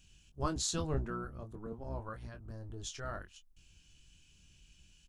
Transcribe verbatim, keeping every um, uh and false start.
One cylinder of the revolver had been discharged.